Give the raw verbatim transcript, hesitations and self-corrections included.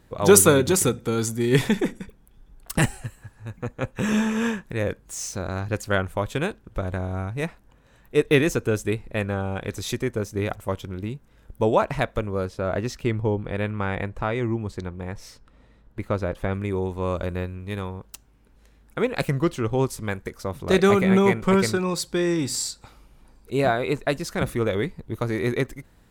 Just a just a Thursday. that's uh, that's very unfortunate, but uh, yeah, it it is a Thursday, and uh, it's a shitty Thursday, unfortunately. But what happened was uh, I just came home, and then my entire room was in a mess because I had family over, and then you know, I mean, I can go through the whole semantics of like they don't I can, know I can, personal I can, space. Yeah, it, I just kind of feel that way because it it, it